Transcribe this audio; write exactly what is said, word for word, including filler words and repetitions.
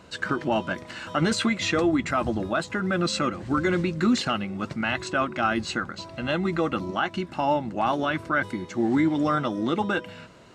It's Kurt Walbeck. On this week's show, we travel to western Minnesota. We're going to be goose hunting with Maxed Out Guide Service. And then we go to Lac Qui Parle Wildlife Refuge, where we will learn a little bit